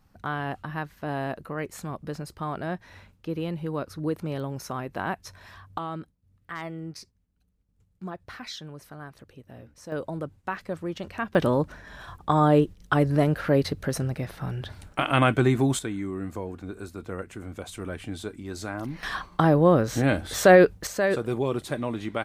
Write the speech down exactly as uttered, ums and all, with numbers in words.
I, I have a great smart business partner, Gideon, who works with me alongside that. Um, and my passion was philanthropy, though. So on the back of Regent Capital, I I then created Prism the Gift Fund. And I believe also you were involved in the, as the Director of Investor Relations at Yazam. I was. Yes. So so, so the world of technology back